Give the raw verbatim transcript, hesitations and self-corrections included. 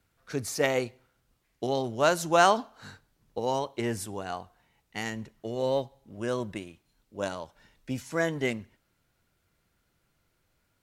could say, all was well, all is well, and all will be well. Befriending